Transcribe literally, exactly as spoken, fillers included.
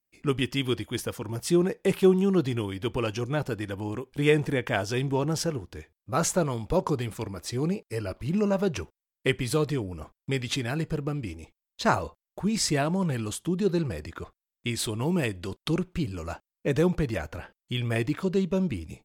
L'obiettivo di questa formazione è che ognuno di noi, dopo la giornata di lavoro, rientri a casa in buona salute. Bastano un poco di informazioni e la pillola va giù. Episodio uno. Medicinali per bambini. Ciao, qui siamo nello studio del medico. Il suo nome è Dottor Pillola ed è un pediatra, il medico dei bambini.